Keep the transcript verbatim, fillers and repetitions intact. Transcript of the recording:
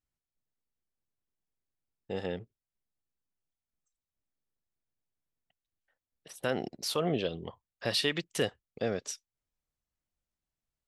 Hı hı. Sen sormayacaksın mı? Her şey bitti. Evet.